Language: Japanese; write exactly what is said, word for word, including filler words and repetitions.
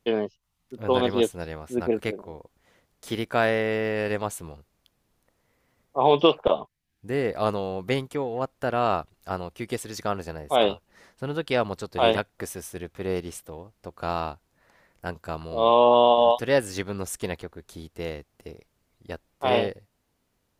れないです。ずっと同じやつなります、なります。なんか続けるというの。結構切り替えれますもん。あ、本当ですか？で、あの、勉強終わったら、あの、休憩する時間あるじゃないですか。はい。その時はもうちょっとリラッはい。クスするプレイリストとか、なんかあもう、あ、とりあえず自分の好きな曲聴いてってやっはい。て、